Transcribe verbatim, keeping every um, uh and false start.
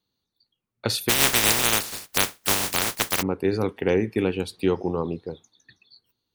Es feia evident la necessitat d'un banc que permetés el crèdit i la gestió econòmica.